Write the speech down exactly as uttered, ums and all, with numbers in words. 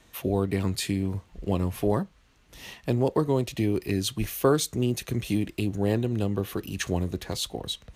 four down to one oh four. And what we're going to do is we first need to compute a random number for each one of the test scores.